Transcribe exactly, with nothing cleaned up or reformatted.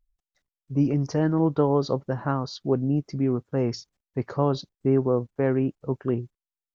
The internal doors of the house would need to be replaced because they were very ugly.